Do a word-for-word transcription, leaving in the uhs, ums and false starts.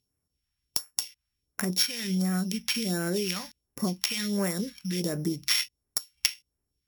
Acel nyargi tye aryo pok ki angwen bedo abic